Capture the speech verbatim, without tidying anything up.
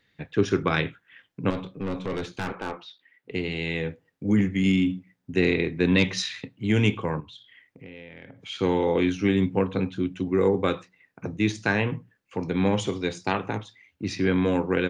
to survive. Not not all startups uh, will be the the next unicorns. Uh, so it's really important to to grow, but at this time, for the most of the startups, it's even more relevant